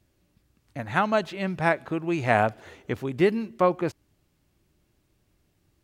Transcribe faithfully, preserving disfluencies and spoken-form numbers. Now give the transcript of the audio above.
And how much impact could we have if we didn't focus